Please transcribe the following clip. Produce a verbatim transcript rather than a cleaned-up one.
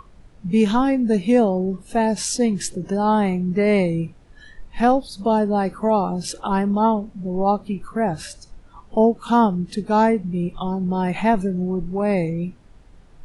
Behind the hill fast sinks the dying day. Helped by thy cross, I mount the rocky crest. O come to guide me on my heavenward way.